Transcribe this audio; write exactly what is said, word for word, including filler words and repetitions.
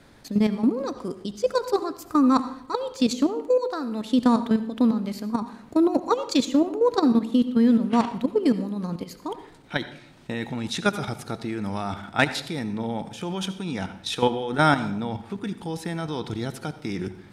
ね、まもなくいちがつはつかが愛知消防団の日だということなんですが、この愛知消防団の日というのはどういうものなんですか？はい、えー、このいちがつはつかというのは愛知県の消防職員や消防団員の福利厚生などを取り扱っている